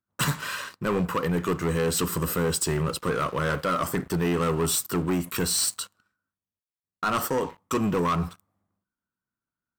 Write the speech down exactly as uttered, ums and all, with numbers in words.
no one put in a good rehearsal for the first team, let's put it that way. I don't. I think Danilo was the weakest, and I thought Gundogan